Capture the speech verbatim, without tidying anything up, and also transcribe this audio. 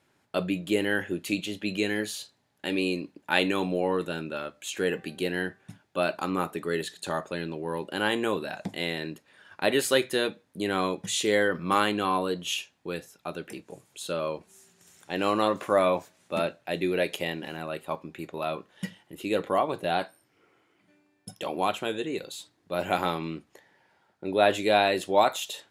a beginner who teaches beginners. I mean, I know more than the straight-up beginner, but I'm not the greatest guitar player in the world, and I know that. And I just like to, you know, share my knowledge with other people. So I know I'm not a pro, but I do what I can, and I like helping people out. And if you got a problem with that, don't watch my videos. But um, I'm glad you guys watched.